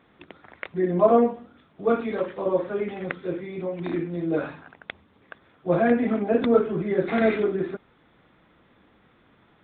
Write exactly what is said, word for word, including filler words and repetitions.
بالمرض، وكلا الطرفين مستفيد بإذن الله. وهذه الندوة هي سند